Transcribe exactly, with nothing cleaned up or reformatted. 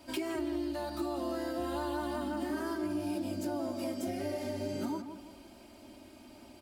叫んだ声は波に溶けて